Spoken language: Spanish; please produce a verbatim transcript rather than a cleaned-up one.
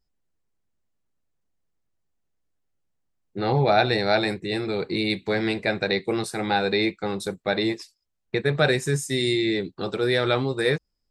No, vale, vale, entiendo. Y pues me encantaría conocer Madrid, conocer París. ¿Qué te parece si otro día hablamos de eso?